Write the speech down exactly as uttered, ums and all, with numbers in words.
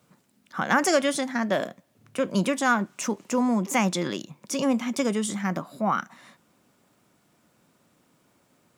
好，然后这个就是他的，就你就知道朱朱木在这里，这因为他这个就是他的画。